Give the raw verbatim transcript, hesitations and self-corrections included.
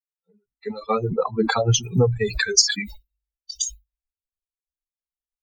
General im Amerikanischen Unabhängigkeitskrieg.